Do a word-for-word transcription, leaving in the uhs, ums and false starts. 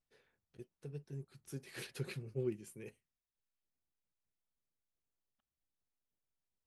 ベッタベッタにくっついてくる時も多いですね。